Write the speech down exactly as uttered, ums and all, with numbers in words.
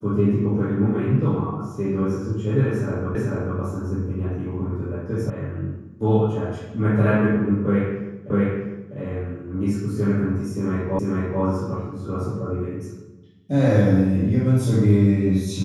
ipotetico per il momento, ma se dovesse succedere sarebbe sarebbe abbastanza impegnativo come ti ho detto e sa ehm, boh, cioè ci metterebbe comunque poi, ehm, in discussione tantissime co tantissime cose, soprattutto sulla sopravvivenza. Eh, io penso che